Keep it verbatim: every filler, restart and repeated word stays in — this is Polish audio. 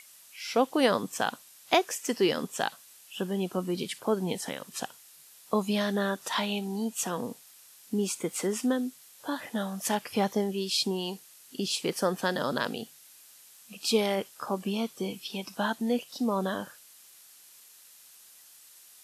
szokująca, ekscytująca, żeby nie powiedzieć podniecająca, owiana tajemnicą, mistycyzmem, pachnąca kwiatem wiśni i świecąca neonami, gdzie kobiety w jedwabnych kimonach